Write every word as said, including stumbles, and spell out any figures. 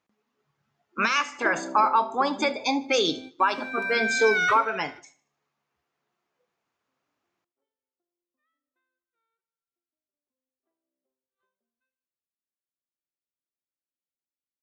Masters are appointed and paid by the provincial government.